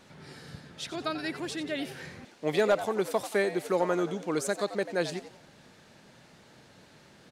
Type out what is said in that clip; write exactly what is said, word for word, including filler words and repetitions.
Je suis contente de décrocher une qualif. On vient d'apprendre le forfait de Florent Manodou pour le cinquante mètres nage libre.